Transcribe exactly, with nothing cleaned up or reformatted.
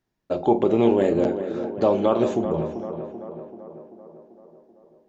La Copa de Noruega del Nord de futbol.